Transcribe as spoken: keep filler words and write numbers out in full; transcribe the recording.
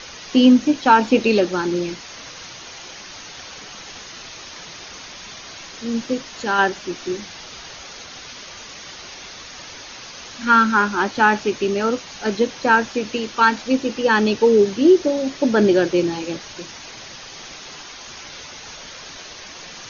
तीन से चार सीटी लगवानी है, तीन से चार सीटी। हाँ हाँ हाँ चार सीटी में, और जब चार सीटी पांचवी सीटी आने को होगी तो उसको बंद कर देना है गैस को।